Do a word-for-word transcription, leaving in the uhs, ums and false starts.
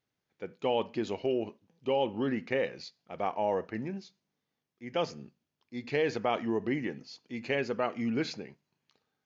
that God gives a whole, God really cares about our opinions. He doesn't. He cares about your obedience. He cares about you listening.